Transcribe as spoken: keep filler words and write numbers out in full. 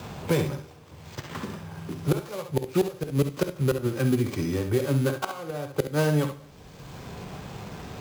طيب ذكرت مقولة المستثمر الأمريكية بأن أعلى ثمانية